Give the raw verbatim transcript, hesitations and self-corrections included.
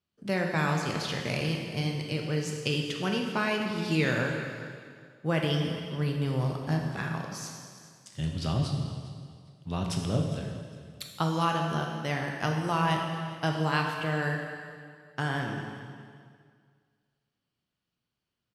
their vows yesterday, and it was a twenty-five year wedding renewal of vows. And it was awesome. Lots of love there. A lot of love there. A lot of laughter. Um,